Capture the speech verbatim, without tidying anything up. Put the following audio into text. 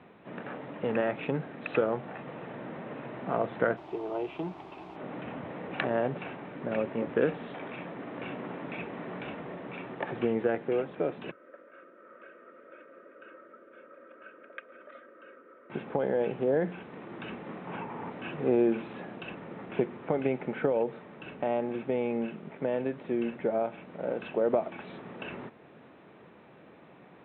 in action. So I'll start simulation, and now looking at this, it's doing exactly what it's supposed to. This point right here is the point being controlled and is being commanded to draw a square box.